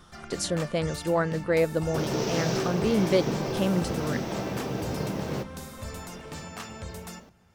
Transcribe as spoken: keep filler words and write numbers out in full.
at Sir Nathaniel's door in the grey of the morning, and, on being bidden, came into the room.